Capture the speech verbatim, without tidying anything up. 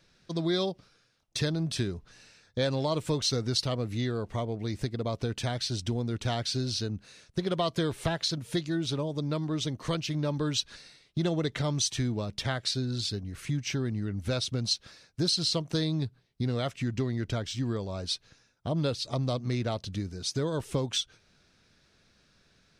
on the wheel, ten and two. And a lot of folks uh, this time of year are probably thinking about their taxes, doing their taxes, and thinking about their facts and figures and all the numbers and crunching numbers. You know, when it comes to uh, taxes and your future and your investments, this is something, you know, after you're doing your taxes, you realize, I'm not, I'm not made out to do this. There are folks